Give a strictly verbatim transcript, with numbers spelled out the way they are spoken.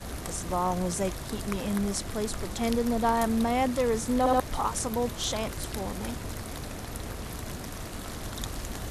As long as they keep me in this place pretending that I am mad, there is no possible chance for me.